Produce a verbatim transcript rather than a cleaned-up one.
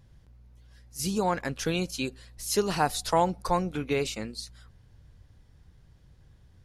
Zion and Trinity still have strong congregations.